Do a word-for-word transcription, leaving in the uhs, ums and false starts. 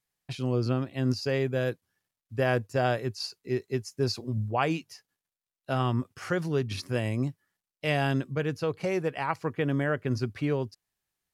nationalism and say that that uh, it's it, it's this white um, privilege thing, and but it's okay that African Americans appeal to